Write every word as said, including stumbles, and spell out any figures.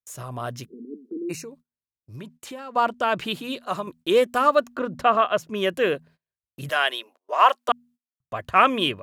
सामाजिकमाध्यमेषु मिथ्यावार्ताभिः अहं एतावत् क्रुद्धः अस्मि यत् इदानीं वार्तां पठाम्येव।